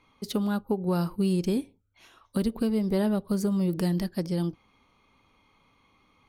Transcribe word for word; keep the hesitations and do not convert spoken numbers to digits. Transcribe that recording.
Eky'omwaka ogwahwire orikwebembera abakozi omu Uganda akagira ngu